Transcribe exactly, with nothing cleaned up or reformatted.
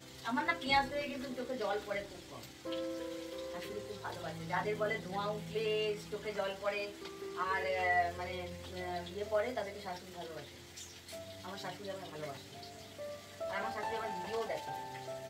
আমার না পেঁয়াজ দিয়ে কিন্তু চোখে জল পড়ে খুব কম, আসলে খুব ভালোবাসে। যাদের বলে ধোঁয়া উঠলে চোখে জল পড়ে আর মানে ইয়ে পড়ে, তাদেরকে শাশুড়ি ভালোবাসে। আমার শাশুড়ি আমার ভালোবাসে, আর আমার শাশুড়ি আমার ভিডিও দেখে।